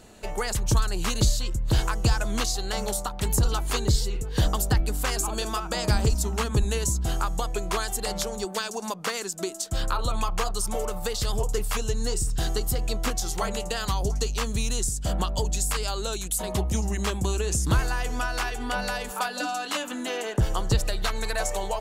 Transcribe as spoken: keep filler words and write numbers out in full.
Grass, I'm trying to hit this shit. I got a mission, ain't gon' stop until I finish it. I'm stacking fast, I'm in my bag, I hate to reminisce. I bump and grind to that junior wine with my baddest bitch. I love my brother's motivation, hope they feeling this. They taking pictures, writing it down, I hope they envy this. My O G say I love you, Tank, hope you remember this. My life, my life, my life, I love living it. I'm just that young nigga that's gon' walk